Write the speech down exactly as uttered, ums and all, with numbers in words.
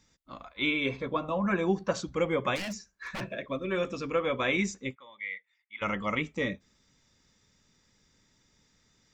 Ah, y es que cuando a uno le gusta su propio país, cuando a uno le gusta su propio país, es como que... ¿Y lo recorriste?